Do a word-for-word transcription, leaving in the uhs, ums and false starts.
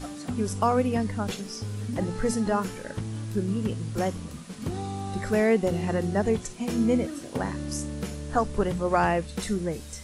He was already unconscious, and the prison doctor, who immediately bled him, declared that had another ten minutes elapsed, help would have arrived too late.